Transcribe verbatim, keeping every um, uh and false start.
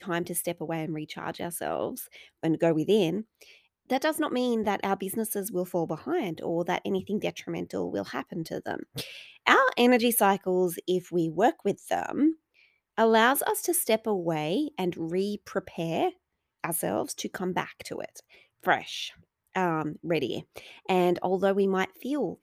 time to step away and recharge ourselves and go within, that does not mean that our businesses will fall behind or that anything detrimental will happen to them. Our energy cycles, if we work with them, allows us to step away and re-prepare ourselves to come back to it fresh, um, ready. And although we might feel